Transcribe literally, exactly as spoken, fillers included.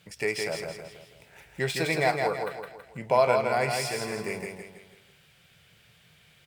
Day seven. You're sitting at work. You bought a nice cinnamon ding.